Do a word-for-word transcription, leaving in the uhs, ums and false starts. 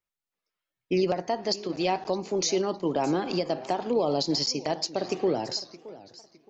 Llibertat d'estudiar com funciona el programa i adaptar-lo a les necessitats particulars.